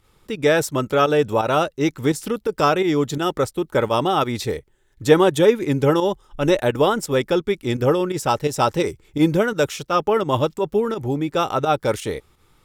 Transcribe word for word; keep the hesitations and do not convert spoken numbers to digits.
Gas મંત્રાલય દ્વારા એક વિસ્તૃત કાર્યયોજના પ્રસ્તુત કરવામાં આવી છે, જેમાં જૈવ ઇંધણો અને એડવાન્સ વૈકલ્પિક ઇંધણોની સાથે સાથે ઇંધણ દક્ષતા પણ મહત્ત્વપૂર્ણ ભૂમિકા અદા કરશે.